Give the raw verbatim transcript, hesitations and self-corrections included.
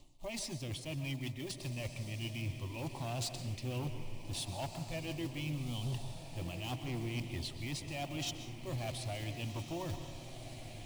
Prices are suddenly reduced in that community below cost until the small competitor being ruined, the monopoly rate is reestablished, perhaps higher than before.